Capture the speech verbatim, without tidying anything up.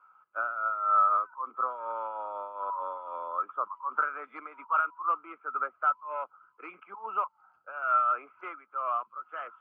eh, contro, insomma, contro il regime di quarantuno bis, dove è stato rinchiuso eh, in seguito a un processo